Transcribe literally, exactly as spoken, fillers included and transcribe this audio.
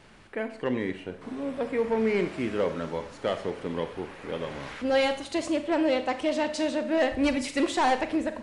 Skromniejsze. No takie upominki drobne, bo z kasą w tym roku, wiadomo. No ja to wcześniej planuję takie rzeczy, żeby nie być w tym szale takim zakupowym.